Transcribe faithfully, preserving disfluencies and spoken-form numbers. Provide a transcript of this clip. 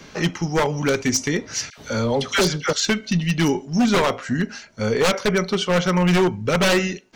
et pouvoir vous la tester. Euh, en tout cas, j'espère que cette petite vidéo vous aura plu. Euh, et à très bientôt sur la chaîne en vidéo. Bye bye.